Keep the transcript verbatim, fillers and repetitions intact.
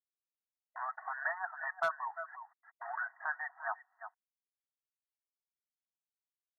Votre mère n'est pas morte, vous le savez bien.